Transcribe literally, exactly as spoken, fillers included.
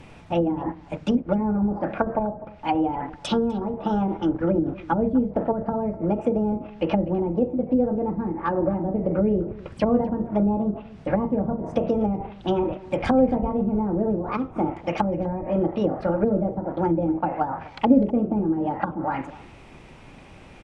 a, uh, a deep brown, almost a purple, a uh, tan, light tan, and green. I always use the four colors, mix it in, because when I get to the field I'm going to hunt, I will grab other debris, throw it up onto the netting, the raffia will help it stick in there, and the colors I got in here now really will accent the colors that are in the field, so it really does help it blend in quite well. I do the same thing on my uh, coffin blinds.